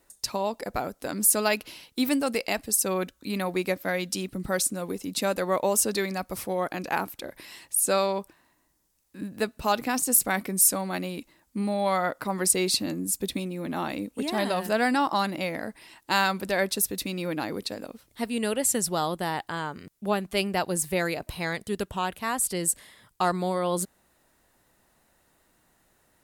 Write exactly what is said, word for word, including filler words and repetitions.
talk about them. So like, even though the episode, you know, we get very deep and personal with each other, we're also doing that before and after. So the podcast is sparking so many more conversations between you and I, which yeah. I love, that are not on air, um, but they're just between you and I, which I love. Have you noticed as well that um, one thing that was very apparent through the podcast is our morals?